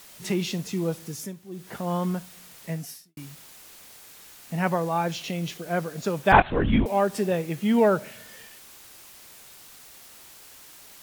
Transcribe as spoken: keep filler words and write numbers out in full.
invitation to us to simply come and see and have our lives changed forever. And so if that's where you are today, if you are